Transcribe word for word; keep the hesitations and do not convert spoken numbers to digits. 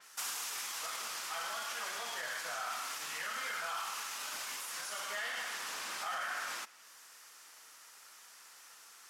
I want you to look at, uh, can you hear me or not? Is this okay? All right.